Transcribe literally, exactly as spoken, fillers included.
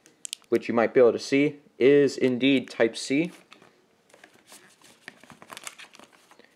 which you might be able to see is indeed Type C.